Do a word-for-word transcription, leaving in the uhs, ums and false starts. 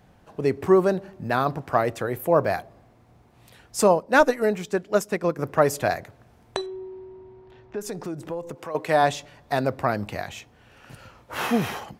with a proven non-proprietary format. So now that you're interested, let's take a look at the price tag. This includes both the Pro Cash and the Prime Cash. Whew.